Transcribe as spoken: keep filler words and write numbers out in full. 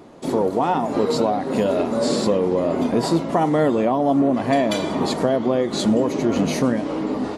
For a while, it looks like. Uh, so uh, this is primarily all I'm going to have is crab legs, some oysters, and shrimp.